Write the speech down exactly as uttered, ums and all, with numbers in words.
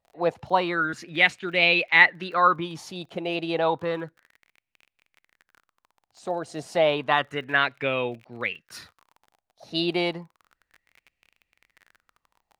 with players yesterday at the R B C Canadian Open. Sources say that did not go great. Heated.